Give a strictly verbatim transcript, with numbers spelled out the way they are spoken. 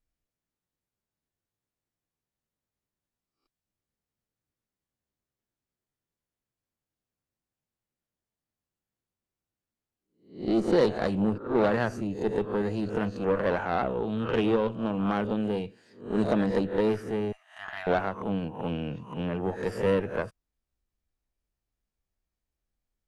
Y sí, hay, hay muchos lugares así que te puedes ir tranquilo, relajado, un río normal donde únicamente hay peces, te relajas con, con, con el bosque cerca.